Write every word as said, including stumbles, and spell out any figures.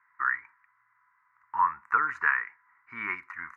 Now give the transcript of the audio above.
On Thursday, he ate through